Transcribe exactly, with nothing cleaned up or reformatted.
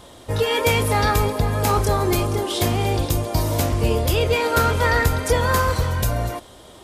Que des âmes dont on est touché, des rivières en vain.